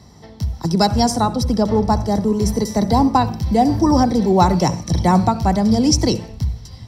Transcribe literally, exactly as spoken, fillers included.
Akibatnya seratus tiga puluh empat gardu listrik terdampak dan puluhan ribu warga terdampak padamnya listrik.